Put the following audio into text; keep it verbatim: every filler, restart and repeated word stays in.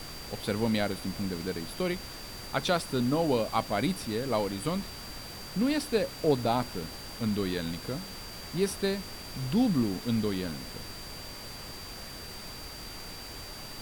observăm iarăși din punct de vedere istoric, această nouă apariție la orizont nu este odată îndoielnică, este dublu îndoielnică.